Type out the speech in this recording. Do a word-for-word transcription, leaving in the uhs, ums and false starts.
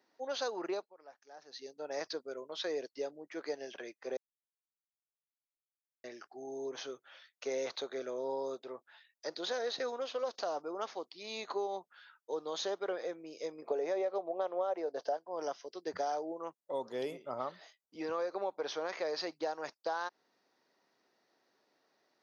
Uno se aburría por las clases, siendo honesto, pero uno se divertía mucho que en el recreo, en el curso, que esto, que lo otro. Entonces a veces uno solo hasta ve una fotico, o no sé, pero en mi, en mi colegio había como un anuario donde estaban con las fotos de cada uno. Ok, y, ajá. Y uno ve como personas que a veces ya no están,